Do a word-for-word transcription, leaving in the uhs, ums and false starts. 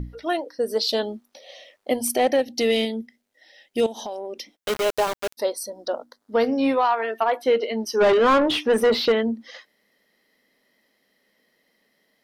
plank position instead of doing your hold in your downward facing dog. When you are invited into a lunge position,